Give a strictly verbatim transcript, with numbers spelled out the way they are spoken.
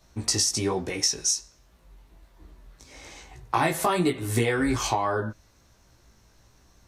to steal bases. I find it very hard